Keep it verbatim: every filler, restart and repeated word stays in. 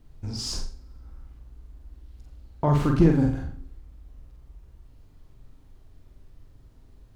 are forgiven.